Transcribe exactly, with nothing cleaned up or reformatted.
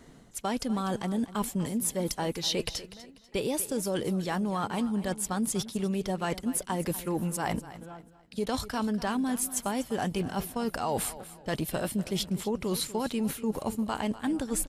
zweite Mal einen Affen ins Weltall geschickt. Der erste soll im Januar hundertzwanzig Kilometer weit ins All geflogen sein. Jedoch kamen damals Zweifel an dem Erfolg auf, da die veröffentlichten Fotos vor dem Flug offenbar ein anderes